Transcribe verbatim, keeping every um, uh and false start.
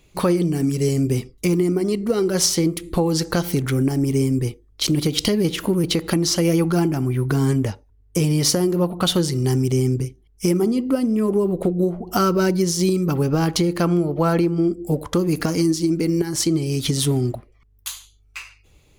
Koye Namirembe. Eno emanyiddwa nga Saint Paul's Cathedral Namirembe. Kino kye kitebe ekikulu eky'ekkanisa ya Uganda mu Uganda. Eno esangibwa ku kasozi Namirembe. Emanyiddwa nnyo olw'obukugu abaagizimba bwe baateekamu obwalimu okutobeka enzimba ennansi n'ey'ekizungu.